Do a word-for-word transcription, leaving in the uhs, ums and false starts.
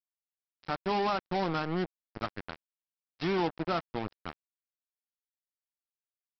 社長は長男に継がせたい。じゅうおくが生じた。